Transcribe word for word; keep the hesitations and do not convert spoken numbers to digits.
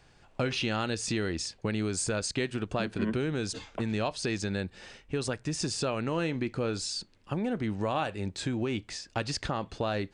Oceania series when he was uh, scheduled to play mm-hmm. for the Boomers in the off-season, and he was like, this is so annoying because I'm going to be right in two weeks. I just can't play